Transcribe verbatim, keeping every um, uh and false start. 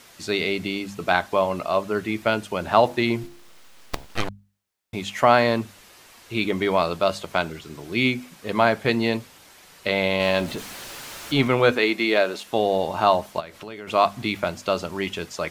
A D is the backbone of their defense when healthy. He's trying. He can be one of the best defenders in the league, in my opinion. And even with A D at his full health, like the Lakers' defense doesn't reach its like